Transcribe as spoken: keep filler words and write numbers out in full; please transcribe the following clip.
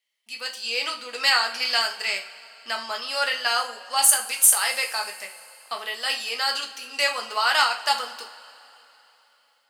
ಇವತ್ ಏನು ದುಡಿಮೆ ಆಗ್ಲಿಲ್ಲ ಅಂದ್ರೆ ನಮ್ ಮನೆಯವರೆಲ್ಲ ಉಪವಾಸ ಬಿದ್ದು ಸಾಯ್ಬೇಕಾಗತ್ತೆ. ಅವರೆಲ್ಲ ಏನಾದ್ರೂ ತಿಂದೆ ಒಂದ್ ವಾರ ಆಗ್ತಾ ಬಂತು.